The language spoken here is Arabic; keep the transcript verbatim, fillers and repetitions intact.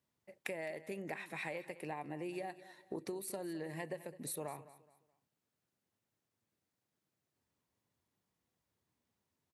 إنك تنجح في حياتك العملية وتوصل لهدفك بسرعة.